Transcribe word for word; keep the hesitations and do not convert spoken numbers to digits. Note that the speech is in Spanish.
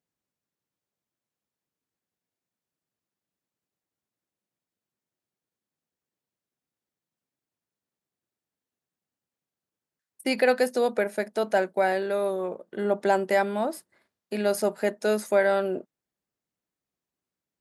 Sí, creo que estuvo perfecto tal cual lo lo planteamos, y los objetos fueron